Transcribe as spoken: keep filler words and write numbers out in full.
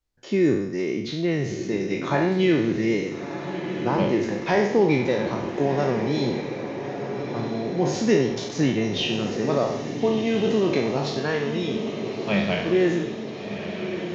きゅうでいちねん生で仮入部で、なんていうんですかね、体操着みたいな格好なのに、あのもうすでにきつい練習なんですよ。まだ本入部届も出してないのに、はいはい、とりあえず